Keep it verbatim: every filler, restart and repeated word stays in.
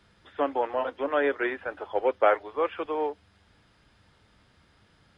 دوستان به عنوان دو نایب رئیس انتخابات برگزار شد و